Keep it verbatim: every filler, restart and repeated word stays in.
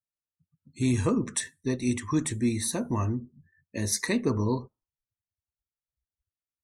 He hoped that it would be someone as capable